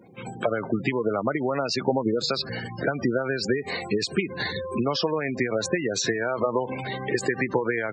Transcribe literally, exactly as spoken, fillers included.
para el cultivo de la marihuana, así como diversas cantidades de speed. No solo en Tierra Estella se ha dado este tipo de